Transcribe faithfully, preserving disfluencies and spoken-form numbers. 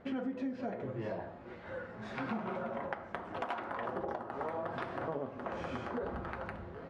Every two seconds? Yeah. Oh.